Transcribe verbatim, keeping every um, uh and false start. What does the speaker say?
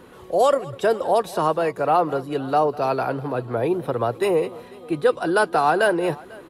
और चंद और सहाबा कराम रज़ी अल्लाह ताला अन्हुम अजमाइन फरमाते हैं कि जब अल्लाह ताला ने